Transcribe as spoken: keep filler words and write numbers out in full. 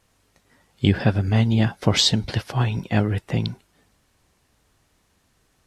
You have a mania for simplifying everything.